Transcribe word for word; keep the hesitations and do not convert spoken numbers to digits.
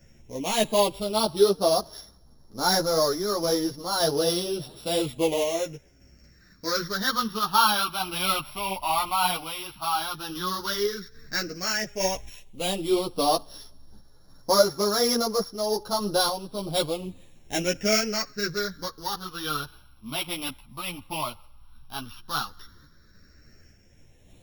For my thoughts are not your thoughts, neither are your ways my ways, says the Lord. For as the heavens are higher than the earth, so are my ways higher than your ways, and my thoughts than your thoughts. For as the rain and the snow come down from heaven, and return not thither, but water the earth, making it bring forth and sprout,